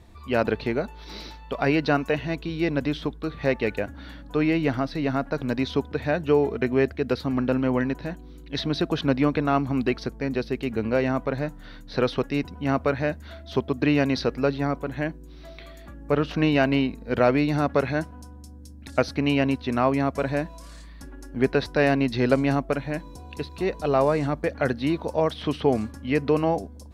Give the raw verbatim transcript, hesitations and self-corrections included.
याद रखिएगा। तो आइए जानते हैं कि ये नदी सूक्त है क्या क्या। तो ये यहाँ से यहाँ तक नदी सूक्त है जो ऋग्वेद के दसम मंडल में वर्णित है। इसमें से कुछ नदियों के नाम हम देख सकते हैं, जैसे कि गंगा यहाँ पर है, सरस्वती यहाँ पर है, सोतुद्री यानी सतलज यहाँ पर है, परुष्णी यानी रावी यहाँ पर है, अस्किनी यानी चिनाव यहाँ पर है, वितस्ता यानी झेलम यहाँ पर है। इसके अलावा यहाँ पे अर्जीक और सुसोम ये दोनों